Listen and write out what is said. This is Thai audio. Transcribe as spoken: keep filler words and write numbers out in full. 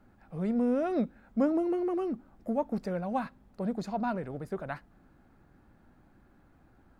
เฮ้ยมึงมึงมึงมึงมึงมึงกูว่ากูเจอแล้วว่ะตัวนี้กูชอบมากเลยเดี๋ยวกูไปซื้อกันนะ